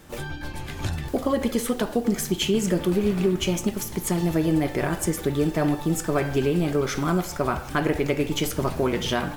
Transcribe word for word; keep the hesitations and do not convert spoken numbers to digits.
Около пятисот окопных свечей изготовили для участников специальной военной операции студенты Амутинского отделения Галышмановского агропедагогического колледжа.